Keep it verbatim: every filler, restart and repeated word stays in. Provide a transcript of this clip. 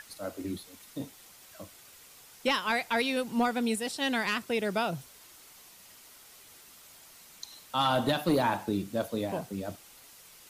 start producing. You know? Yeah. Are, are you more of a musician or athlete or both? Uh, definitely athlete. Definitely cool. athlete. I